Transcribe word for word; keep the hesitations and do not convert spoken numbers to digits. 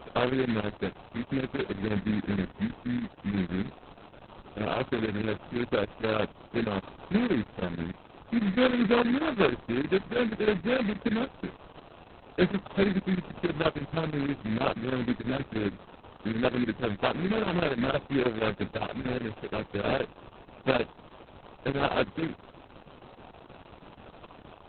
I really like that Peacemaker is going to be in a D C movie. And also they're going to have Suicide Squad in a series coming. He's building his own universe, dude. They're going to be connected. It's just crazy for you to kidnapping Tommy Reed's not going to be connected. He's not going to be the Batman. You know, I'm not a nasty over like the Batman and shit like that. But, and I, I think,